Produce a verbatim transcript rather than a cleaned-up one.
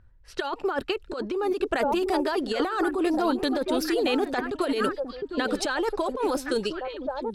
Stock market కొద్ది మందికి ప్రత్యేకంగా ఎలా అనుకూలంగా ఉంటుందో చూసి నేను తట్టుకోలేను. నాకు చాలా కోపం వస్తుంది.